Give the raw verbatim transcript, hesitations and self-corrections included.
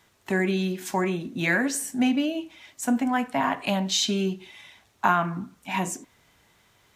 thirty, forty years, maybe, something like that. And she um, has